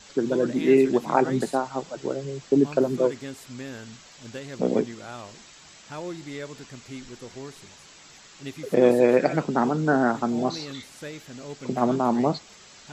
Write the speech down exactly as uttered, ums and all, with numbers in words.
في البلد دي ايه والعالم بتاعها والوان كل الكلام ده. احنا كنا عملنا عن مصر كنا عملنا عن مصر